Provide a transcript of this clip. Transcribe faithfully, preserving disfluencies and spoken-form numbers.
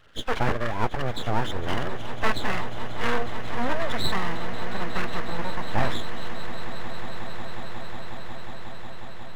It's part of the alternate source of that? That's right. And let me just uh, put it back up a little bit first.